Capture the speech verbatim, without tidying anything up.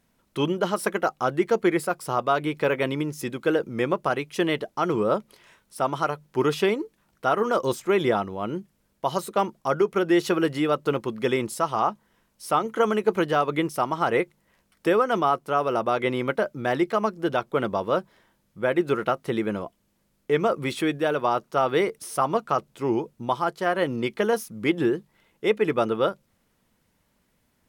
තුන්දහසකට අධික පිරිසක් සහභාගී කර ගැනීමෙන් සිදු කළ මෙම පරීක්ෂණයට අනුව සමහරක් පුරුෂයින්, තරුණ ඔස්ට්‍රේලියානුවන්, පහසුකම් අඩු ප්‍රදේශවල ජීවත්වන පුද්ගලයන් සහ සංක්‍රමණික ප්‍රජාවගෙන් සමහරෙක් තෙවන මාත්‍රාව ලබා ගැනීමට මැලිකමක්ද දක්වන බව වැඩිදුරටත් හෙළිවෙනවා. එම විශ්වවිද්‍යාල වාර්තාවේ සමකතෘ මහාචාර්ය නිකලස් බිඩල් ඒ පිළිබඳව